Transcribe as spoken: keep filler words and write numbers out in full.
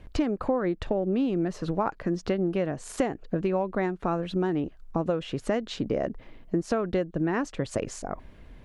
Tim Corey told me Missus Watkins didn't get a cent of the old grandfather's money, although she said she did, and so did the master say so.